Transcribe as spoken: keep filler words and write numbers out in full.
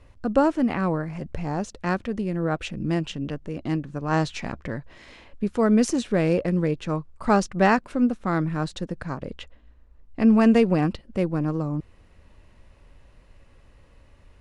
Above an hour had passed after the interruption mentioned at the end of the last chapter, before Missus Ray and Rachel crossed back from the farmhouse to the cottage, and when they went, they went alone.